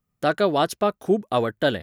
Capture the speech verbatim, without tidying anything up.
ताका वाचपाक खूब आवडटालें.